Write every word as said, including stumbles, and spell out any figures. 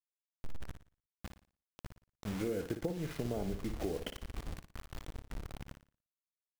Джой, а ты помнишь у мамы и кот?